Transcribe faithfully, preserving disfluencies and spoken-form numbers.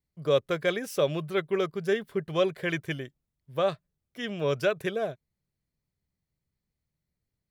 ଗତକାଲି ସମୁଦ୍ର କୂଳକୁ ଯାଇ ଫୁଟବଲ ଖେଳିଥିଲି । ବାଃ, କି ମଜା ଥିଲା!